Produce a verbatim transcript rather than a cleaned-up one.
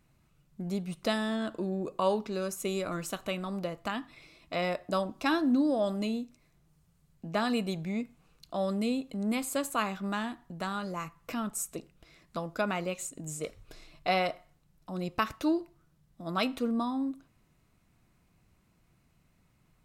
débutant ou autre, là, c'est un certain nombre de temps. Euh, donc, quand nous, on est dans les débuts, on est nécessairement dans la quantité. Donc, comme Alex disait, euh, on est partout, on aide tout le monde.